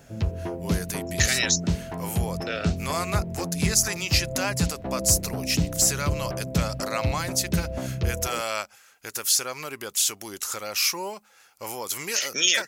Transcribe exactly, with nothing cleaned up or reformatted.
у этой песни. Конечно. Вот. Да. Но она, вот если не читать этот подстрочник, все равно это романтика, это, это все равно, ребят, все будет хорошо. Вот. Вме... Нет,